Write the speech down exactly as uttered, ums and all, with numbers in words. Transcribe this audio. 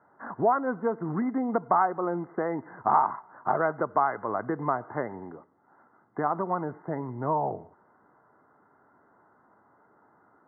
One is just reading the Bible and saying, ah, I read the Bible, I did my thing. The other one is saying, no.